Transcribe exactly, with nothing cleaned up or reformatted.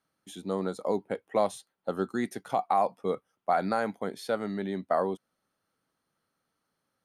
producers known as OPEC Plus have agreed to cut output by nine point seven million barrels